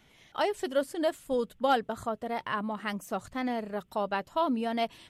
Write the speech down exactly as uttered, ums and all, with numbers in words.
آیا فدراسیون فوتبال به خاطر هماهنگ ساختن رقابت‌ها میان